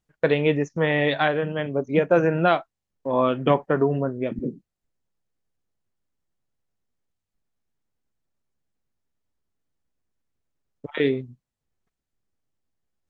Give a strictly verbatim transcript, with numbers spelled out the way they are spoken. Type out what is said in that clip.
करेंगे जिसमें iron man बच गया था जिंदा और डॉक्टर डूम बन गया फिर। वही।